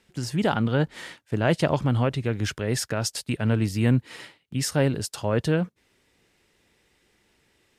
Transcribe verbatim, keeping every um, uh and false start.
Gibt es wieder andere, vielleicht ja auch mein heutiger Gesprächsgast, die analysieren, Israel ist heute